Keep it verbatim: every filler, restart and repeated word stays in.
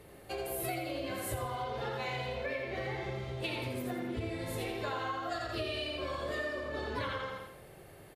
Singing a song of angry men, it is the music of the people who will not